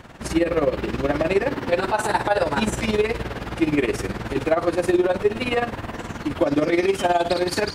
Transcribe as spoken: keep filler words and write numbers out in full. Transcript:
cierro de ninguna manera. Que no pasen las palomas. Impide que ingresen. El trabajo se hace durante el día y cuando regresan al atardecer